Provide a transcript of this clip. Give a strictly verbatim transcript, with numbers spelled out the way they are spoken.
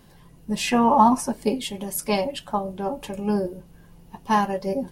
The show also featured a sketch called Doctor Loo, a parody of